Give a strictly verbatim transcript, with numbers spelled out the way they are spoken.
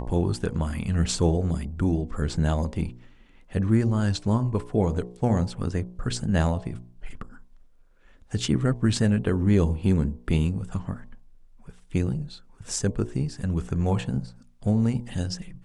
Suppose that my inner soul, my dual personality, had realized long before that Florence was a personality of paper, that she represented a real human being with a heart, with feelings, with sympathies, and with emotions only as a